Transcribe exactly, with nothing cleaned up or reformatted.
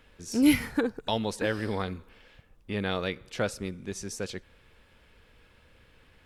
almost everyone, you know, like, trust me, this is such a